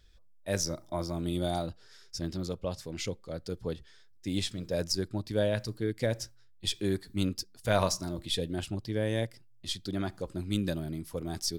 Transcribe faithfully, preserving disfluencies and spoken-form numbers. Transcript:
Ez az, amivel szerintem ez a platform sokkal több, hogy ti is, mint edzők motiváljátok őket, és ők, mint felhasználók is egymást motiválják, és itt ugye megkapnak minden olyan információt,